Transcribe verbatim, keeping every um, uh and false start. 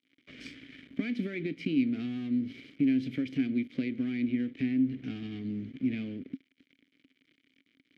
Brian's a very good team. Um, you know, it's the first time we've played Brian here at Penn. Um, you know,